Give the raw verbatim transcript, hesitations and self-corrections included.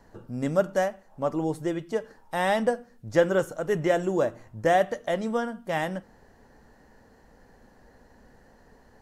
ਨਿਮਰਤ ਹੈ मतलब उसदे विच एंड जनरस अते दयालु है दैट एनीवन कैन